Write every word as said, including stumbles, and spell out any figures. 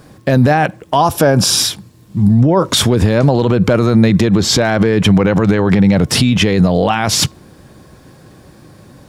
And that offense works with him a little bit better than they did with Savage and whatever they were getting out of T J in the last